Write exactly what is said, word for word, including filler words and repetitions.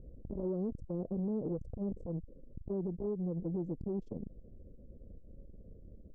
But Alaska and not Wisconsin bear the burden of the visitation.